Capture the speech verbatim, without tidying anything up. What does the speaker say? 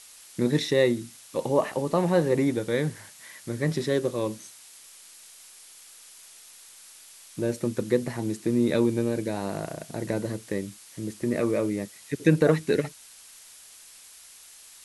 من غير شاي. هو هو طعمه حاجه غريبه، فاهم؟ ما كانش شاي ده خالص. لا يا اسطى، انت بجد حمستني قوي ان انا ارجع ارجع دهب تاني، حمستني قوي قوي يعني. شفت انت رحت رحت